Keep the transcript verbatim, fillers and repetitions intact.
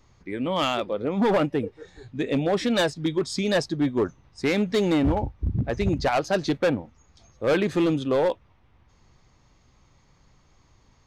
You know, uh, but remember one thing, the emotion has to be good, scene has to be good. Same thing, nenu, I think chala saarlu cheppanu. Early films lo